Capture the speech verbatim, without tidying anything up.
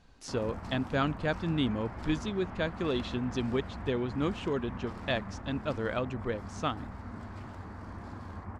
So, and found Captain Nemo busy with calculations in which there was no shortage of x and other algebraic signs.